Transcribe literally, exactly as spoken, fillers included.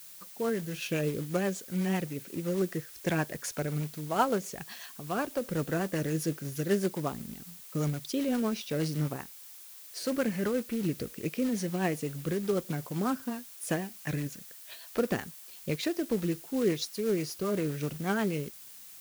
легкою душею, без нервів і великих втрат експериментувалося, варто прибрати ризик з ризикування, коли ми втілюємо щось нове. Супергерой-підліток, який називається як бредотна комаха, це ризик. Проте, якщо ти публікуєш цю історію в журналі